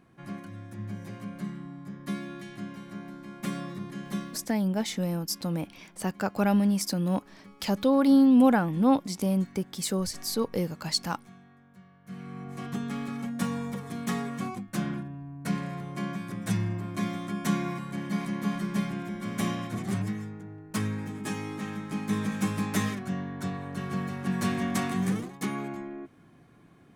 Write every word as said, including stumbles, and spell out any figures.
スタインが主演を務め、作家コラムニストのキャトリン・モランの自伝的小説を映画化した。